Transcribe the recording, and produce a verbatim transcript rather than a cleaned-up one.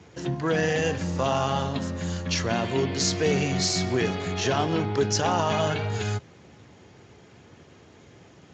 Brett Favre traveled to space with Jean-Luc Picard.